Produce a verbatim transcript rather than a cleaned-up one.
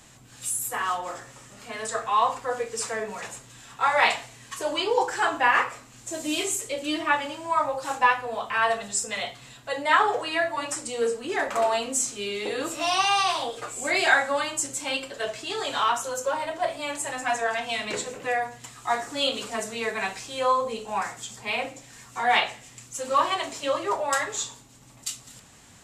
sour. Okay, those are all perfect describing words. All right, so we will come back to these. If you have any more, we'll come back and we'll add them in just a minute. But now what we are going to do is we are going to taste. We are going to take the peeling off. So let's go ahead and put hand sanitizer on my hand and make sure that they are clean because we are going to peel the orange. Okay. All right. So go ahead and peel your orange.